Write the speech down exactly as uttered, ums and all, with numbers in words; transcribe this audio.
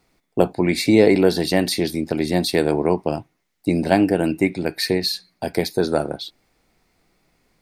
La policia i les agències d'intel·ligència d'Europa tindran garantit l'accés a aquestes dades.